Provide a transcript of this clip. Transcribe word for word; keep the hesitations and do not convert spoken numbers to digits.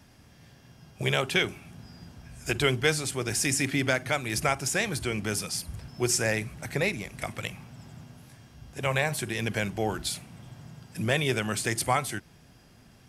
We know, too, that doing business with a C C P-backed company is not the same as doing business with, say, a Canadian company. They don't answer to independent boards, and many of them are state-sponsored.